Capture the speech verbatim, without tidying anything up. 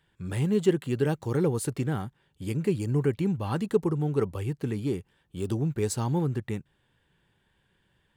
மேனேஜருக்கு எதிரா குரல ஒசத்தினா எங்க என்னோட டீம் பாதிக்கப்படுமோங்கற பயத்துலயே எதுவும் பேசாம வந்துட்டேன்.